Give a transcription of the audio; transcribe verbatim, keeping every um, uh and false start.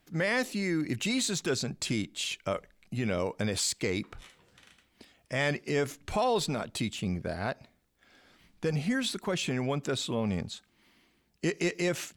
Matthew, if Jesus doesn't teach, uh, you know, an escape, and if Paul's not teaching that, then here's the question in First Thessalonians. If